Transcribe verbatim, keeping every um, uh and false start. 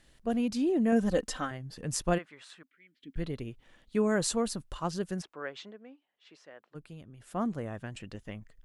Bunny, do you know that at times, in spite of your supreme stupidity, you are a source of positive inspiration to me? She said, looking at me fondly, I ventured to think.